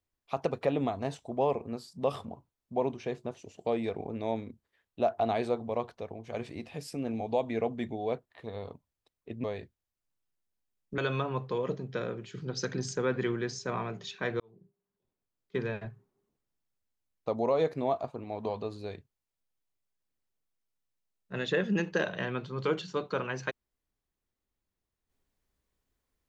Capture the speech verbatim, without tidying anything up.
حتى بتكلم مع ناس كبار، ناس ضخمة، برضه شايف نفسه صغير، وان هو م- لا انا عايز اكبر اكتر ومش عارف ايه. تحس ان الموضوع بيربي جواك آه، ادمان. ما لما مهما اتطورت انت بتشوف نفسك لسه بدري ولسه ما عملتش حاجة وكده يعني. طب ورأيك نوقف الموضوع ده ازاي؟ انا شايف ان انت يعني ما ما تقعدش تفكر انا عايز حاجة.